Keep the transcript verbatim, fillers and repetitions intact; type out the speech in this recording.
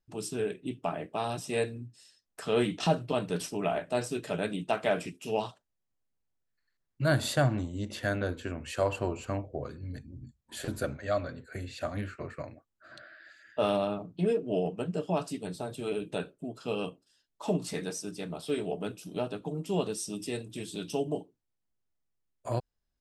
不是一百八先可以判断的出来，但是可能你大概要去抓。那像你一天的这种销售生活，你每是怎么样的？你可以详细说说吗？呃，因为我们的话基本上就等顾客空闲的时间嘛，所以我们主要的工作的时间就是周末。